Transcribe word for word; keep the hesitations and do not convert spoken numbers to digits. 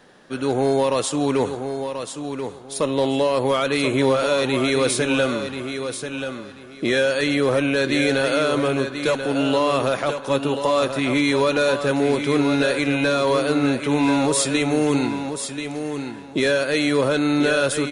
عبده ورسوله صلى الله عليه وآله وسلم يا أيها الذين آمنوا اتقوا الله حق تقاته ولا تموتن إلا وأنتم مسلمون يا أيها الناس